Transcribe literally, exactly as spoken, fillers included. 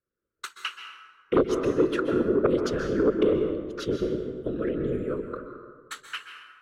Ekitebe kikuru ekya U A kiri omuri New York.